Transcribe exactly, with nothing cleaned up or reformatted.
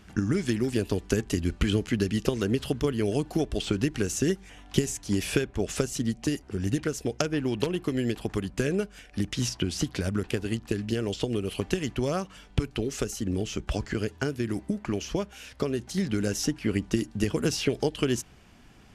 Le vélo vient en tête et de plus en plus d'habitants de la métropole y ont recours pour se déplacer. Qu'est-ce qui est fait pour faciliter les déplacements à vélo dans les communes métropolitaines? Les pistes cyclables quadrillent-elles bien l'ensemble de notre territoire? Peut-on facilement se procurer un vélo où que l'on soit? Qu'en est-il de la sécurité des relations entre les